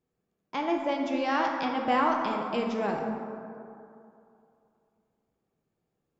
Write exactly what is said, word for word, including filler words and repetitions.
Alexandria, Annabelle, and Edra.